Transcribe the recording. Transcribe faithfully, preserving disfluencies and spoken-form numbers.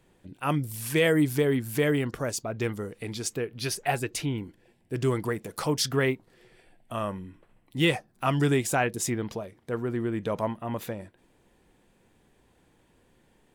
I'm very, very, very impressed by Denver and just their, just as a team, they're doing great. Their coach's great. Um, yeah, I'm really excited to see them play. They're really, really dope. I'm I'm a fan.